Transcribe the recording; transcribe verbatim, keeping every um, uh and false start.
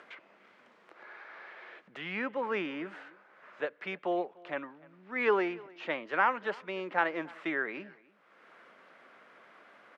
Do you believe that people can really change? And I don't just mean kind of in theory.